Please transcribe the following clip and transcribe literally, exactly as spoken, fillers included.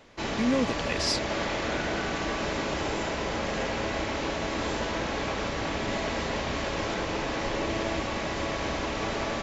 You know the place.